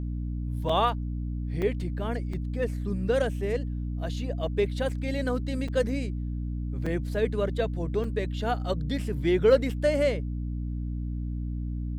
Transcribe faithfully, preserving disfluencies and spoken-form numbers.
व्वा! हे ठिकाण इतके सुंदर असेल अशी अपेक्षाच केली नव्हती मी कधी. वेबसाईटवरच्या फोटोंपेक्षा अगदीच वेगळं दिसतंय हे!